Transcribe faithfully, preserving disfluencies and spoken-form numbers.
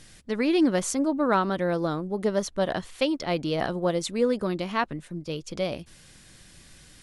The reading of a single barometer alone will give us but a faint idea of what is really going to happen from day to day.